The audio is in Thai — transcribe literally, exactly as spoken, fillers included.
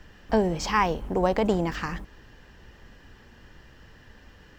เออใช่รู้ไว้ก็ดีนะคะ